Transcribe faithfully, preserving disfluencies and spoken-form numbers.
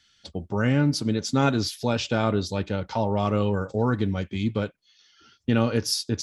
multiple brands. I mean, it's not as fleshed out as like a Colorado or Oregon might be, but you know, it's, it's